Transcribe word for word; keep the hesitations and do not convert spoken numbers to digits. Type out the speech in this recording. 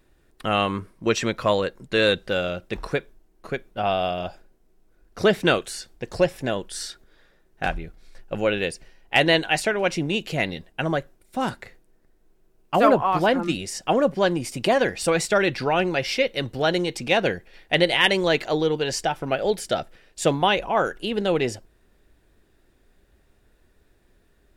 um, whatchamacallit, the, the, the quip, quip, uh, Cliff Notes, the Cliff Notes, have you, of what it is. And then I started watching Meat Canyon, and I'm like, fuck, I so want to awesome. blend these. I want to blend these together. So I started drawing my shit and blending it together, and then adding, like, a little bit of stuff from my old stuff. So my art, even though it is